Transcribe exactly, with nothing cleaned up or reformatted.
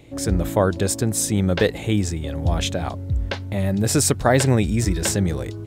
in the far distance seem a bit hazy and washed out, and this is surprisingly easy to simulate.